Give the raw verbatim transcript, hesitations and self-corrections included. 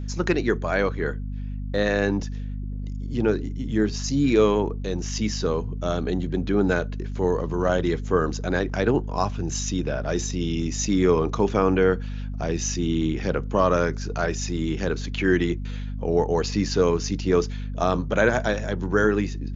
Just looking at your bio here, and you know, you're C E O and C I S O, um, and you've been doing that for a variety of firms. And I, I don't often see that. I see C E O and co-founder, I see head of products, I see head of security, or or C I S O, C T Os, um, but I, I, I rarely